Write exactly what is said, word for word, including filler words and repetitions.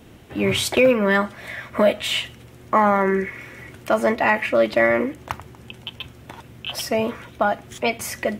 your steering wheel, which um, doesn't actually turn, see, but it's good.